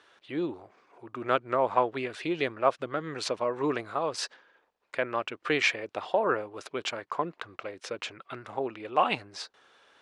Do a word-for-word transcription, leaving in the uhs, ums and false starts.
You, who do not know how we of Helium love the members of our ruling house, cannot appreciate the horror with which I contemplate such an unholy alliance.